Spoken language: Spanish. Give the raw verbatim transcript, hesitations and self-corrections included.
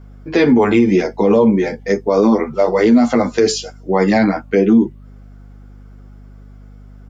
En Bolivia, Colombia, Ecuador, la Guayana Francesa, Guayana, Perú.